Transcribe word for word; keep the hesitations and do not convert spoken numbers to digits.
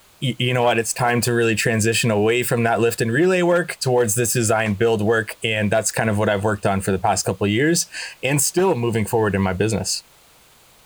y- you know what, it's time to really transition away from that lift and relay work towards this design build work. And that's kind of what I've worked on for the past couple of years and still moving forward in my business.